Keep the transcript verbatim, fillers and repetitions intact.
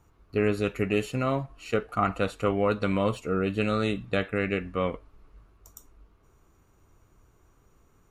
There is a traditional ship contest to award the most originally decorated boat.